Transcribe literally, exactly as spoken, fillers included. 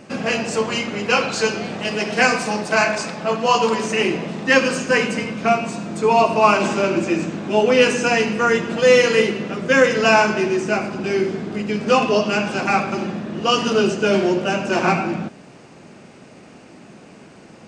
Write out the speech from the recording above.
Hence a weak reduction in the council tax, and what do we see? Devastating cuts to our fire services. Well, we are saying very clearly and very loudly this afternoon, we do not want that to happen. Londoners don't want that to happen.